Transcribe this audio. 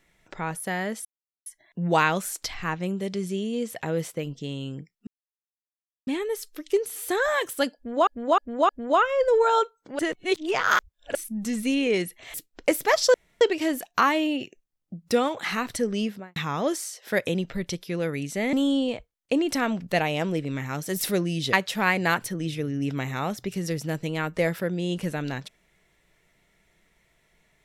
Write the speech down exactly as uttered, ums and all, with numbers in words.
process, whilst having the disease, I was thinking, man, this freaking sucks. Like, what, what, what, why in the world would it, yeah, this disease? Especially because I don't have to leave my house for any particular reason. Any Anytime that I am leaving my house, it's for leisure. I try not to leisurely leave my house because there's nothing out there for me because I'm not